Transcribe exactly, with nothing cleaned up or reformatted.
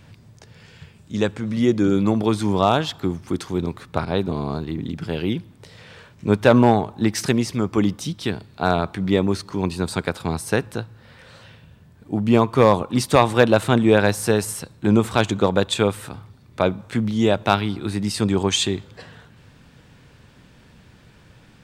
Il a publié de nombreux ouvrages que vous pouvez trouver donc pareil dans les librairies, notamment L'extrémisme politique, a publié à Moscou en dix-neuf cent quatre-vingt-sept, ou bien encore L'histoire vraie de la fin de l'U R S S, le naufrage de Gorbatchev, publié à Paris aux éditions du Rocher